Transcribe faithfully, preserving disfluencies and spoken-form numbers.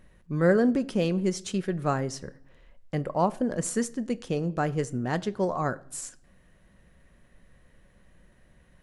Merlin became his chief advisor and often assisted the king by his magical arts.